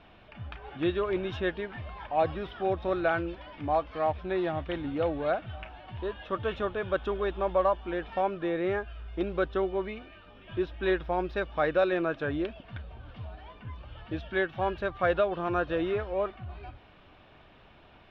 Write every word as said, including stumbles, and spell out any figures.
ये जो इनिशिएटिव आजू स्पोर्ट्स और लैंडमार्क क्राफ्ट ने यहाँ पे लिया हुआ है, ये छोटे छोटे बच्चों को इतना बड़ा प्लेटफॉर्म दे रहे हैं, इन बच्चों को भी इस प्लेटफॉर्म से फ़ायदा लेना चाहिए, इस प्लेटफॉर्म से फ़ायदा उठाना चाहिए और